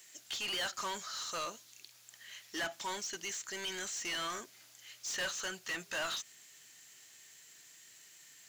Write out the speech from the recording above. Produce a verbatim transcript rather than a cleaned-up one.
qu'il y a contre la pensée de discrimination certaines personnes